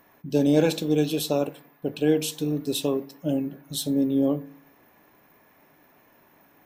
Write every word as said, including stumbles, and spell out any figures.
The nearest villages are Petrades to the south and Semenyo.